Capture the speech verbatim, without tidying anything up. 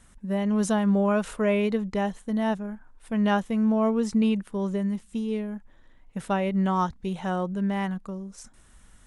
Then was I more afraid of death than ever, for nothing more was needful than the fear, if I had not beheld the manacles.